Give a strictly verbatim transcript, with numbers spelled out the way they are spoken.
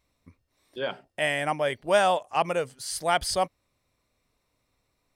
Yeah. And I'm like, well, I'm going to slap something